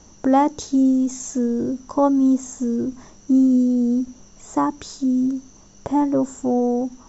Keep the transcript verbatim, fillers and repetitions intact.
Blatis, Comis, E, Sapi, Pelufo,